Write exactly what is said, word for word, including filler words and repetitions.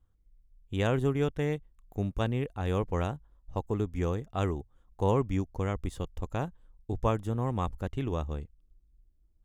ইয়াৰ জৰিয়তে কোম্পানীৰ আয়ৰ পৰা সকলো ব্যয় আৰু কৰ বিয়োগ কৰাৰ পিছত থকা উপাৰ্জনৰ মাপকাঠি লোৱা হয়।